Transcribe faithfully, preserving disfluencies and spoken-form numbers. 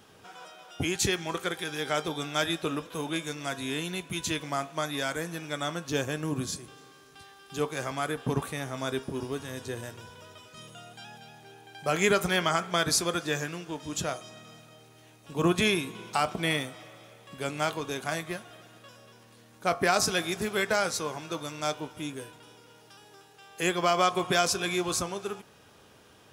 पीछे मुड़ करके देखा तो गंगा जी तो लुप्त हो गई। गंगा जी यही नहीं, पीछे एक महात्मा जी आ रहे हैं जिनका नाम है जहनु ऋषि, जो कि हमारे पुरख हैं, हमारे पूर्वज हैं जहनु। भागीरथ ने महात्मा ऋषिवर जहनु को पूछा, गुरुजी आपने गंगा को देखा है क्या? का प्यास लगी थी बेटा, सो हम तो गंगा को पी गए। एक बाबा को प्यास लगी, वो समुद्र